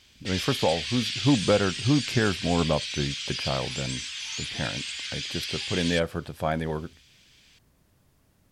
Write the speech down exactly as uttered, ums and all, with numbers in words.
I mean, first of all, who's who better? Who cares more about the, the child than the parent? Right? Just to put in the effort to find the organ.